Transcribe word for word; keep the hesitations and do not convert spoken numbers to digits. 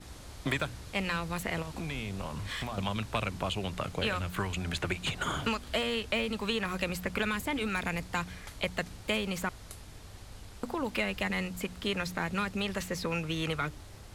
Mitä? Enää on vaan se elokuva. Niin on. Maailma on mennyt parempaan suuntaan, kuin ei enää Frozen-nimistä viinaa. Mutta ei, ei niinku viinahakemista. Kyllä mä sen ymmärrän, että, että teini saa... Joku lukioikäinen sit kiinnostaa, että no, että miltä se sun viini vaikka